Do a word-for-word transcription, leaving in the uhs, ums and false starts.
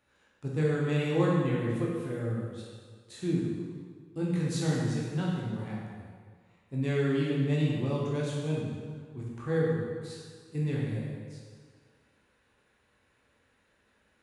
But there are many ordinary footfarers, too, unconcerned as if nothing were happening. And there are even many well-dressed women with prayer books in their hands.